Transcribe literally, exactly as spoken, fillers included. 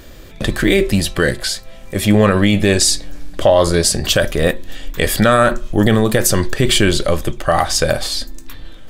to create these bricks. If you want to read this, pause this and check it. If not, we're going to look at some pictures of the process.